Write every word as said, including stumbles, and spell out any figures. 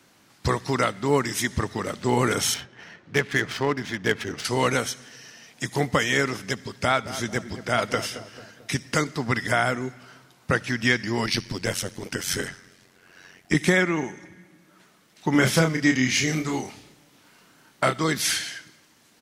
procuradores e procuradoras, defensores e defensoras e companheiros deputados e deputadas que tanto brigaram para que o dia de hoje pudesse acontecer. E quero começar me dirigindo a dois